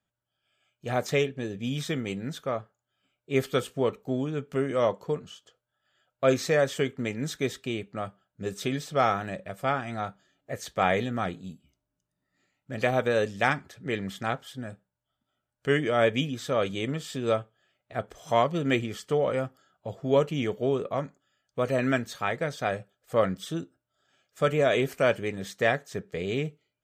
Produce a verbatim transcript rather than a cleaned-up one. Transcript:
Jeg har talt med vise mennesker, efterspurgt gode bøger og kunst, og især søgt menneskeskæbner med tilsvarende erfaringer at spejle mig i. Men der har været langt mellem snapsene. Bøger, aviser og hjemmesider er proppet med historier og hurtige råd om, hvordan man trækker sig for en tid, for derefter at vende stærkt tilbage